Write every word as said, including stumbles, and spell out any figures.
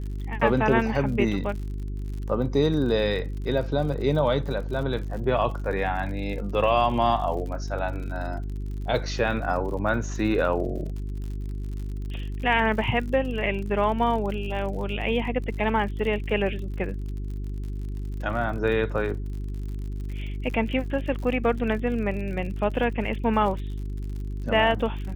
أنا طب أنتِ فعلًا حبيته بتحبي برضه. طب أنتِ إيه ال إيه الأفلام إيه نوعية الأفلام اللي بتحبيها أكتر؟ يعني دراما أو مثلًا أكشن أو رومانسي أو لأ أنا باحب ال الدراما وال وال أي حاجة بتتكلم عن الserial killers وكده. تمام، زي إيه طيب؟ كان في مسلسل كوري برضه نازل من من فترة كان اسمه ماوس، ده تمام. تحفة.